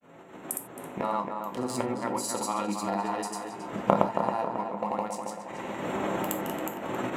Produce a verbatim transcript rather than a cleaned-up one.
No, it doesn't matter what's so hard inside, but I had one point.